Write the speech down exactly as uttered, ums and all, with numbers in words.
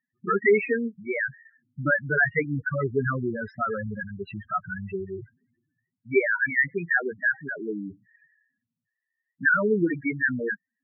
rotation. Yeah. But but I think because when healthy, those slot right into the number two spot behind J D. Yeah, I mean, I think that would definitely, not only would it give them more